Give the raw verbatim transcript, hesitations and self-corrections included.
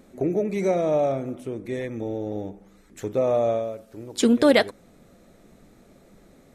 Chúng tôi đã